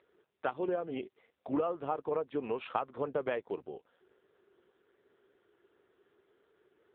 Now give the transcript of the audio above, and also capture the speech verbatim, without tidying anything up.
তাহলে আমি কুড়াল ধার করার জন্য সাত ঘন্টা ব্যয় করব।